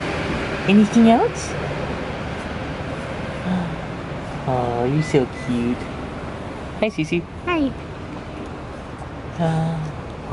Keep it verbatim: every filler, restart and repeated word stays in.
Anything else? Oh, you're so cute. Hi, Cece. Hi. Uh,